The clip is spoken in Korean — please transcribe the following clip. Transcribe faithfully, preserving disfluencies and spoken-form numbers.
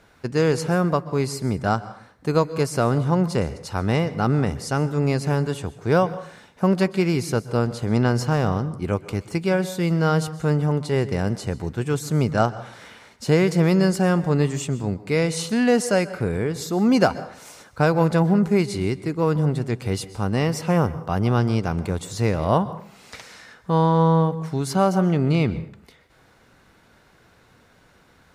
들 사연 받고 있습니다. 뜨겁게 싸운 형제, 자매, 남매, 쌍둥이의 사연도 좋고요. 형제끼리 있었던 재미난 사연, 이렇게 특이할 수 있나 싶은 형제에 대한 제보도 좋습니다. 제일 재밌는 사연 보내주신 분께 실내 사이클 쏩니다. 가요광장 홈페이지 뜨거운 형제들 게시판에 사연 많이 많이 남겨주세요. 어, 구사삼육 님